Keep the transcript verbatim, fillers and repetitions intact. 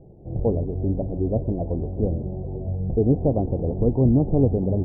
o las distintas ayudas en la conducción. En este avance del juego no solo tendrán